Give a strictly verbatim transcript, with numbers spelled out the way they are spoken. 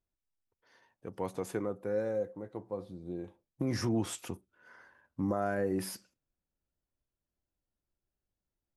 Eu posso estar sendo até, como é que eu posso dizer? Injusto, mas